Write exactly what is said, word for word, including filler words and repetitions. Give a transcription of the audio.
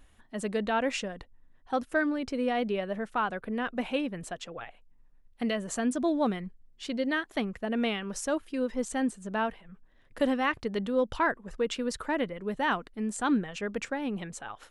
as a good daughter should, held firmly to the idea that her father could not behave in such a way, and as a sensible woman, she did not think that a man with so few of his senses about him could have acted the dual part with which he was credited without, in some measure, betraying himself.